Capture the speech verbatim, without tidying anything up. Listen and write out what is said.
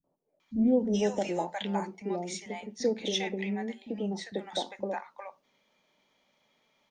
Io vivo Io per vivo per l'attimo di silenzio che c'è prima dell'inizio di uno spettacolo.